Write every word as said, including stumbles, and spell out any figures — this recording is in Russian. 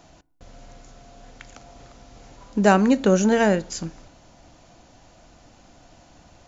да мне тоже нравится